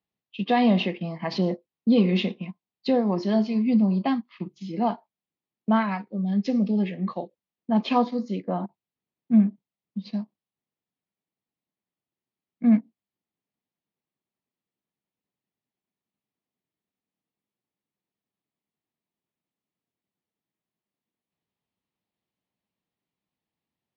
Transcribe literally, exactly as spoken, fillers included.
是专业水平还是业余水平。就是我觉得这个运动一旦普及了，那我们这么多的人口，那挑出几个，嗯，你说，嗯